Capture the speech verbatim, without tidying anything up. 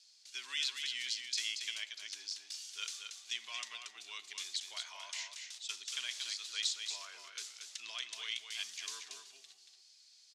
The reason for using T E connectors is that the environment that we're working in is quite harsh, so the connectors that they supply are lightweight and durable.